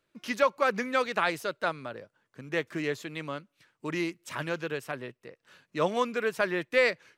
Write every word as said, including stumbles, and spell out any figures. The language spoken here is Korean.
기적과 능력이 다 있었단 말이에요. 근데 그 예수님은 우리 자녀들을 살릴 때, 영혼들을 살릴 때